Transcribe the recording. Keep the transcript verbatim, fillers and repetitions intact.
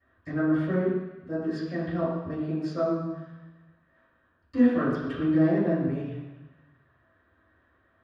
And I'm afraid that this can't help making some difference between Diana and me.